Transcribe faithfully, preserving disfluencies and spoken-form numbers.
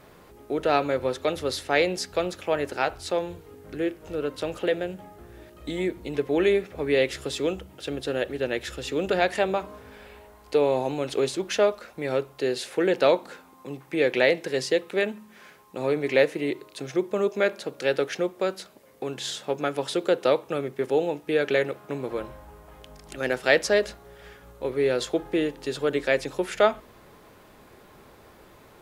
Oder einmal was ganz was Feines, ganz kleine Draht zusammenlöten oder zusammenklemmen. Ich, in der Poli habe ich eine Exkursion, also mit, so einer, mit einer Exkursion dahergekommen. Da haben wir uns alles angeschaut, mir hat das volle Tag und bin ja gleich interessiert gewesen. Dann habe ich mich gleich für die, zum Schnuppern angemeldet, habe drei Tage geschnuppert und es hat mir einfach so getaugt, dann habe ich mich bewogen und bin ja gleich noch genommen worden. In meiner Freizeit habe ich als Hobby das Rote Kreuz in Kufstein.